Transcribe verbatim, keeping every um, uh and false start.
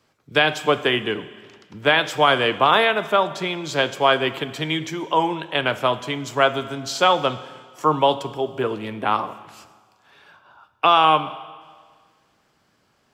That's what they do. That's why they buy N F L teams. That's why they continue to own N F L teams rather than sell them for multiple billion dollars. Um,